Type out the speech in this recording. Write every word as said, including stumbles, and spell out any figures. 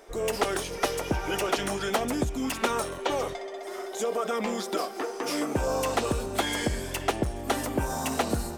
И почему же нам не скучно? А, все потому что мы молоды.